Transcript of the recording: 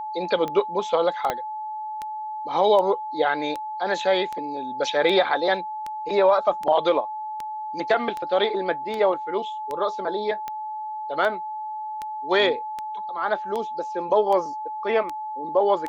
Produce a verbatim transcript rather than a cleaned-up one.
انت بتدق. بص هقول لك حاجه، ما هو ب- يعني انا شايف ان البشريه حاليا هي واقفه في معضله، نكمل في طريق الماديه والفلوس والراسماليه، تمام، مم. وتبقى معانا فلوس بس نبوظ القيم ونبوظ